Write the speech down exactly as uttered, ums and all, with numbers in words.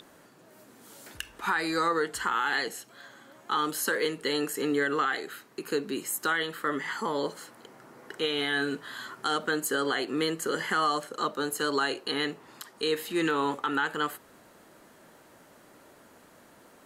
prioritize um, certain things in your life. It could be starting from health and up until like mental health, up until like, and if you know, I'm not gonna